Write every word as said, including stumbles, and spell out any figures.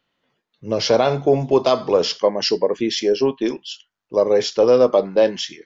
No seran computables com a superfícies útils la resta de dependències.